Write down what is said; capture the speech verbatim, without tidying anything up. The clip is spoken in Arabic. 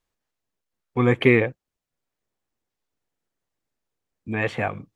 ملوكية. ماشي يا عم.